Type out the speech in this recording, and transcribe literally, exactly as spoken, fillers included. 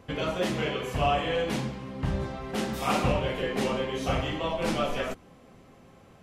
Das nicht mit uns zweien. Man kann nicht nur den Geschenk geben, was ja